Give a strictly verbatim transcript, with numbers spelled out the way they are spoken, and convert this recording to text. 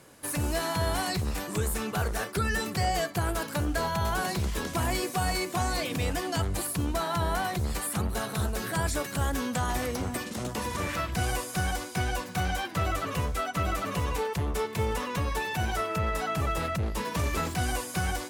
Өзің барда күлімдеп таң атқандай, пай пай пай менің ақ құсым бай, самғағаның ғажап қандай.